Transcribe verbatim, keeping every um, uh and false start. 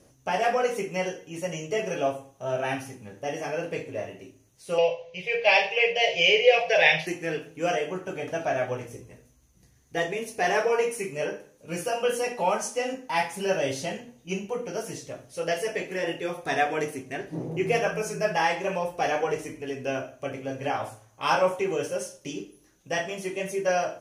Parabolic signal is an integral of uh, ramp signal. That is another peculiarity. So, if you calculate the area of the ramp signal, you are able to get the parabolic signal. That means parabolic signal resembles a constant acceleration input to the system. So, that's a peculiarity of parabolic signal. You can represent the diagram of parabolic signal in the particular graph. R of t versus t. That means you can see the